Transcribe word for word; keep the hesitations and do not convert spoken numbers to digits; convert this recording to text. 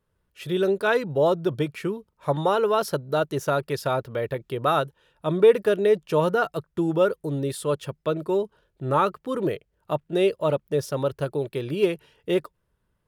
श्रीलंकाई बौद्ध भिक्षु हम्मालवा सद्दातिसा के साथ बैठक के बाद, अम्बेडकर ने चौदह अक्टूबर उन्नीस सौ छप्पन को नागपुर में अपने और अपने समर्थकों के लिए एक